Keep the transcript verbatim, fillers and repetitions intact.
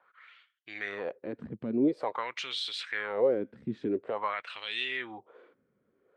Mais être épanoui, c'est encore autre chose. Ce serait, heu, ouais, être riche et ne plus avoir à travailler ou